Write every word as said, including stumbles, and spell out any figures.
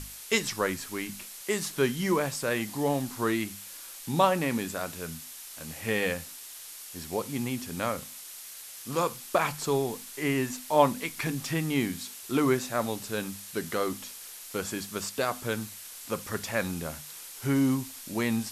It's race week, it's the U S A Grand Prix. My name is Adam, and here is what you need to know. The battle is on, it continues. Lewis Hamilton, the GOAT, versus Verstappen, the pretender. Who wins